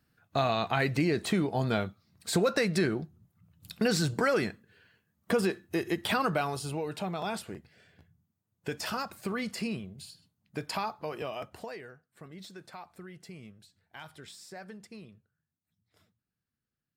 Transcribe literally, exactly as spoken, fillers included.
uh, idea too on the, so what they do, and this is brilliant because it, it, it counterbalances what we were talking about last week. The top three teams, the top, oh, you know, a player from each of the top three teams after seventeen